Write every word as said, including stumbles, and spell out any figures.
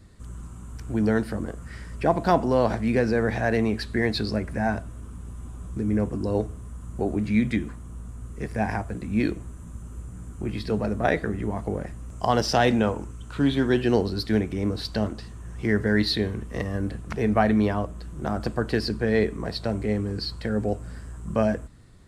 we learn from it. Drop a comment below. Have you guys ever had any experiences like that? Let me know below. What would you do if that happened to you? Would you still buy the bike or would you walk away? On a side note, Cruiser Originals is doing a game of stunt here very soon, and they invited me out not to participate. My stunt game is terrible, but